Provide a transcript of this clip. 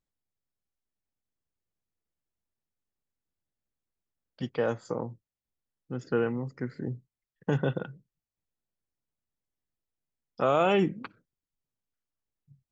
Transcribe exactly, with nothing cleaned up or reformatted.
Picasso. Esperemos que sí. Ay,